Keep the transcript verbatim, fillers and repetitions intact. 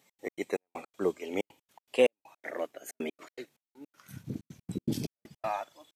Aquí tenemos la plug y el mío. Qué rotas, amigos.